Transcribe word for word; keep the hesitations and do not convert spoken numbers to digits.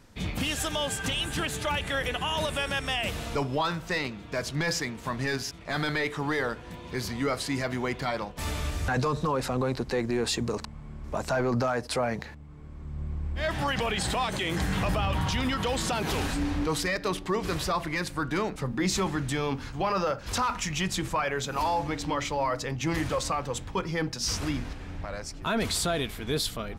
He's the most dangerous striker in all of M M A. The one thing that's missing from his M M A career is the U F C heavyweight title. I don't know if I'm going to take the U F C belt, but I will die trying. Everybody's talking about Junior Dos Santos. Dos Santos proved himself against Werdum. Fabricio Werdum, one of the top jiu-jitsu fighters in all of mixed martial arts, and Junior Dos Santos put him to sleep. I'm excited for this fight.